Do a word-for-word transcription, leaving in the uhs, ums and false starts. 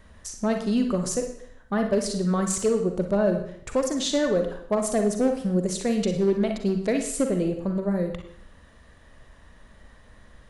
Like you, gossip, I boasted of my skill with the bow. 'Twas in Sherwood, whilst I was walking with a stranger who had met me very civilly upon the road.